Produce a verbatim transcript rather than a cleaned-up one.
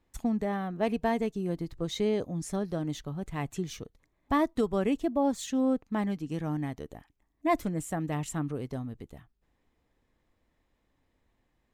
خوندم، ولی بعد اگه یادت باشه اون سال دانشگاه‌ها تعطیل شد. بعد دوباره که باز شد منو دیگه راه ندادن. نتونستم درسم رو ادامه بدم.